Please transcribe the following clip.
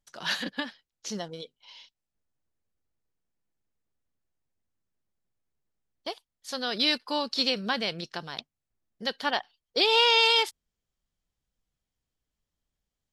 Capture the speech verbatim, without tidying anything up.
か？ちなみに。えその有効期限までみっかまえ。だから、ええ